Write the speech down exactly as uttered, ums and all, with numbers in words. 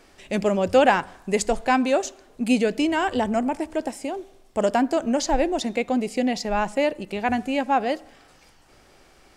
En promotora de estos cambios, guillotina las normas de explotación. Por lo tanto, no sabemos en qué condiciones se va a hacer y qué garantías va a haber